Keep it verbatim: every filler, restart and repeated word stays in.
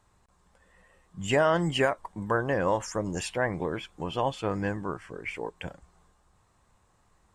Jean-Jacques Burnel from The Stranglers was also a member for a short time.